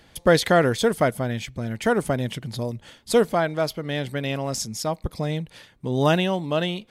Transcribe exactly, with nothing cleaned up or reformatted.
Bryce Carter, Certified Financial Planner, Chartered Financial Consultant, Certified Investment Management Analyst, and self-proclaimed Millennial Money